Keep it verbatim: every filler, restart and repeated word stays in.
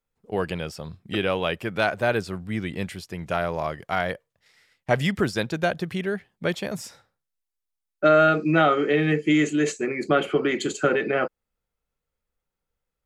organism. You know, like that. That is a really interesting dialogue. I have you presented that to Peter by chance? Um, no, and if he is listening, he's most probably just heard it now.